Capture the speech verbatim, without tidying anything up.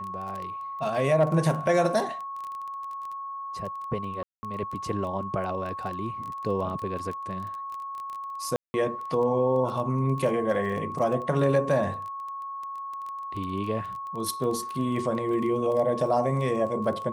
भाई। आ, यार अपने छत पे करते हैं। छत पे नहीं कर, मेरे पीछे लॉन पड़ा हुआ है खाली, तो वहां पे कर सकते हैं। सही है, तो हम क्या क्या करेंगे, एक प्रोजेक्टर ले लेते हैं। ठीक है। उस पे उसकी फनी वीडियोस वगैरह चला देंगे, या फिर बचपन